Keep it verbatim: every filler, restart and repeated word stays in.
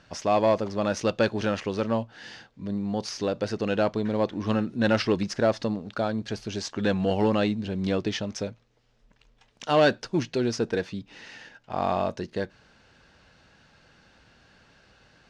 A Sláva, takzvané slepé kuře, našlo zrno. Moc lépe se to nedá pojmenovat, už ho nenašlo víckrát v tom utkání, přestože s klidem mohlo najít, že měl ty šance. Ale to už to, že se trefí. A teďka